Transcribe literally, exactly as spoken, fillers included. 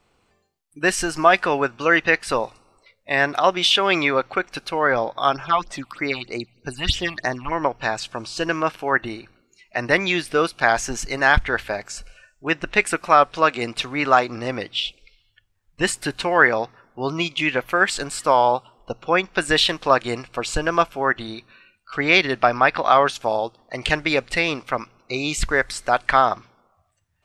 This is Michael with Blurry Pixel, and I'll be showing you a quick tutorial on how to create a position and normal pass from Cinema four D, and then use those passes in After Effects with the PixelCloud plugin to relight an image. This tutorial will need you to first install the Point Position plugin for Cinema four D created by Michael Auerswald and can be obtained from A E scripts dot com.